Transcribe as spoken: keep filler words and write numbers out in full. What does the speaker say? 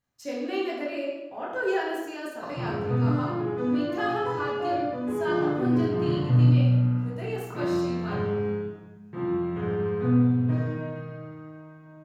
चेन्नैनगरे आटोयानस्य सहयात्रिकाः मिठाः खाद्यं सह भुञ्जन्ति इति मे हृदयस्पर्शि भाति।